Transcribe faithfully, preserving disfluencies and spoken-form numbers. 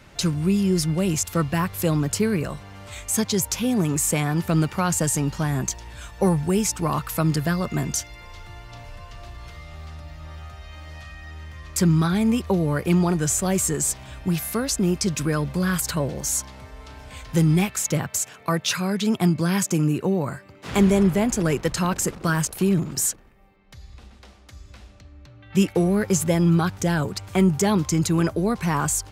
to reuse waste for backfill material, such as tailings sand from the processing plant or waste rock from development, to mine the ore in one of the slices, we first need to drill blast holes. The next steps are charging and blasting the ore, and then ventilate the toxic blast fumes. The ore is then mucked out and dumped into an ore pass